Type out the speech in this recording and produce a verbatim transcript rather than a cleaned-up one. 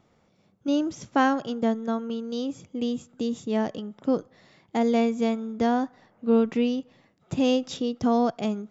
names found in the nominees' list this year include Alexander Guthrie Tay Chee Toh and